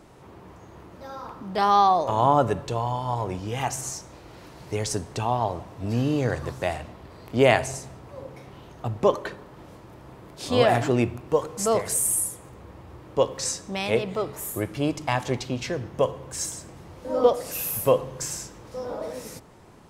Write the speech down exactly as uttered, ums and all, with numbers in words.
Doll. Doll. Oh, the doll. Yes. There's a doll near the bed. Yes. Book. A book. Here. Oh, actually books. Books. There. Books. Many okay. books. Repeat after teacher. Books. Books. Books. Books.